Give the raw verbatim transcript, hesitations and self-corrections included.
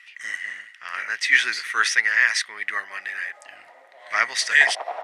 Mm-hmm. Uh, yeah. And that's usually the first thing I ask when we do our Monday night yeah. Bible study.